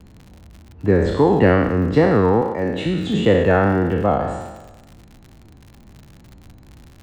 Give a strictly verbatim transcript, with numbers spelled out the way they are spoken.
Then scroll down in General and choose to shut down your device.